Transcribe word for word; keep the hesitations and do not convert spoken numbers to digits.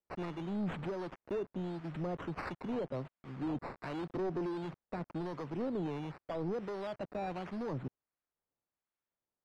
смогли сделать копии ведьмачьих секретов, ведь они пробыли у них так много времени, и вполне была такая возможность.